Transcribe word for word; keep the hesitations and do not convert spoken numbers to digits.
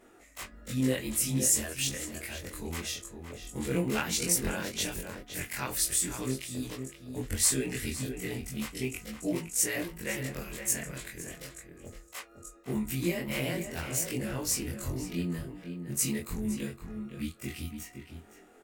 in seine Selbstständigkeit kommst. Und warum Leistungsbereitschaft, Verkaufspsychologie und persönliche Weiterentwicklung unzertrennbar zusammengehören. Und wie er das genau seinen Kundinnen und seinen Kunden weitergibt.